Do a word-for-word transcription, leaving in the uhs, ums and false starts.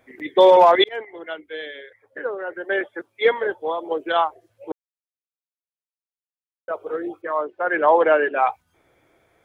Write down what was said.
y todo va bien, durante, espero durante el mes de septiembre podamos ya la provincia avanzar en la obra de la